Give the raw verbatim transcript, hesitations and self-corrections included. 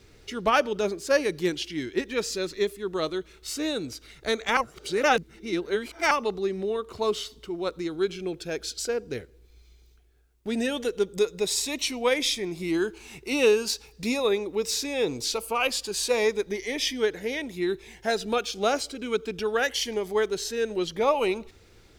Your Bible doesn't say against you. It just says if your brother sins. And our sin is probably more close to what the original text said there. We know that the, the, the situation here is dealing with sin. Suffice to say that the issue at hand here has much less to do with the direction of where the sin was going